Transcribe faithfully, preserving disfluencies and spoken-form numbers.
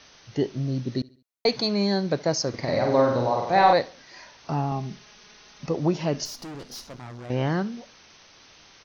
didn't need to be taken in, but that's okay. I learned a lot about it. Um, but we had students from Iran,